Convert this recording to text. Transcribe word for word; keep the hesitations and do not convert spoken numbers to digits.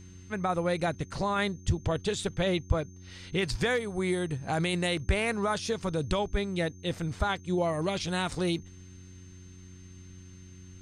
By the way, got declined to participate, but it's very weird. I mean, they banned Russia for the doping, yet if in fact you are a Russian athlete,